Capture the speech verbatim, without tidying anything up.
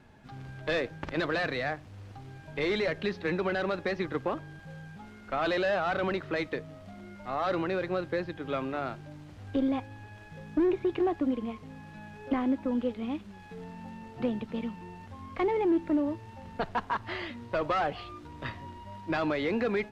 ஏய், என்ன விளையாடுறியா? டெய்லி அட்லீஸ்ட் ரெண்டு மணி நேரமாவது பேசிக்கிட்டு இருப்போம். காலையில ஆறரை மணிக்கு ஃபிளைட்டு, ஆறு மணி வரைக்கும் பேசிட்டு இருக்கலாம்னா? இல்ல, நீங்க சீக்கிரமா தூங்கிடுங்க, நானும் தூங்கிடுறேன். ரெண்டு பேரும் கனவுல மீட் பண்ணுவோம். சபாஷ். நாம எங்க மீட்